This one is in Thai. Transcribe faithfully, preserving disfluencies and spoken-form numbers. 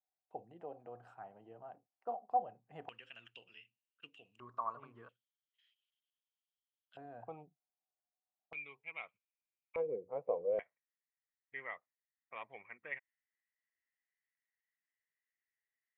ผมนี่โดน โดนขายมาเยอะมาก ก็ ก็เหมือนเหตุผลเดียวกับ Naruto เลย คือผมดูตอนแล้อวืม มันเยอะ เออ คุณ คุณดูแค่แบบ ภาค หนึ่ง ภาค สอง ก็ได้ คือแบบ สำหรับผม Hunter